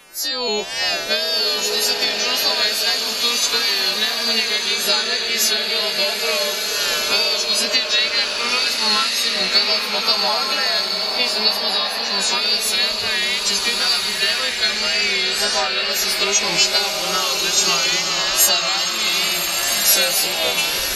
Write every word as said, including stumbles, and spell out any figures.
O Instituto Justo vai ser concurso de legalizare i suoi dobro. Positivega pluralismo maksimum kada smo to mogli. Mislim da smo dosta napravili sveta i čestitala bi devojkama i zahvalila se stručnom štabu na odličnoj saradnji. Sve super.